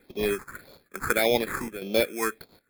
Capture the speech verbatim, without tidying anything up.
is, and said, I want to see the network